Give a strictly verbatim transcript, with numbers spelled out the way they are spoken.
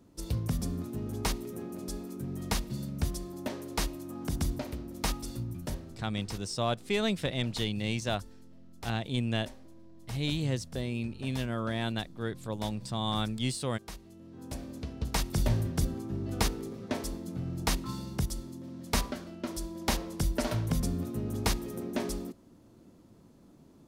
Come into the side. Feeling for M G Niza uh, in that he has been in and around that group for a long time. You saw him.